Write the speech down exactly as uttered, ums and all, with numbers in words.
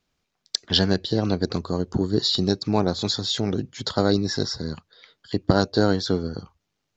Jamais Pierre n'avait encore éprouvé si nettement la sensation du travail nécessaire, réparateur et sauveur.